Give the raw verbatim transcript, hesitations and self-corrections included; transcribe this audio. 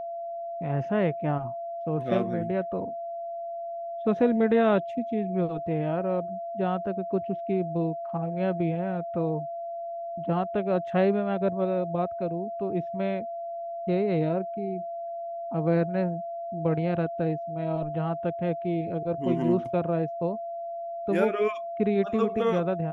ऐसा है क्या? हाँ सोशल भाई। मीडिया तो सोशल मीडिया अच्छी चीज भी होती है यार, और जहाँ तक कुछ उसकी बु- खामियां भी हैं तो जहाँ तक अच्छाई में मैं अगर मैं बात करूँ तो इसमें यही है यार कि अवेयरनेस बढ़िया रहता है इसमें। और जहाँ तक है कि अगर हम्म कोई यूज़ हम्म। कर रहा है इसको तो वो यार वो मतलब क्रिएटिविटी ना, ज़्यादा ध्यान